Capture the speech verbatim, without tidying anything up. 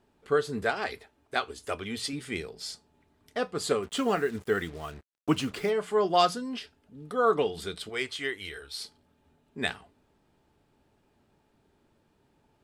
person died. That was W C Fields. Episode two hundred thirty-one. Would you care for a lozenge? Gurgles its way to your ears. Now.